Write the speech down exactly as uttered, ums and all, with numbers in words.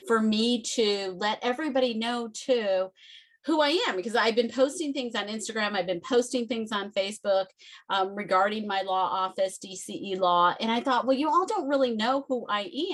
for me to let everybody know too who I am, because I've been posting things on Instagram. I've been posting things on Facebook um, regarding my law office, D C E Law. And I thought, well, you all don't really know who I am.